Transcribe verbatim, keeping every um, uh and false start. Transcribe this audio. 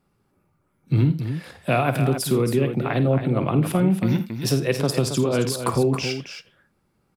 Mhm. Äh, einfach nur zur direkten Einordnung am Anfang. Mhm. Ist das etwas, was du als Coach